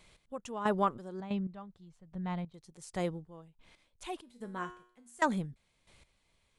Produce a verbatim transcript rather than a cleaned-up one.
"What do I want with a lame donkey?" said the manager to the stable boy. "Take him to the market and sell him."